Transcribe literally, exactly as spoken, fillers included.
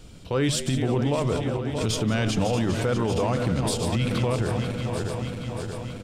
Place, people would love it. Just imagine all your federal documents decluttered.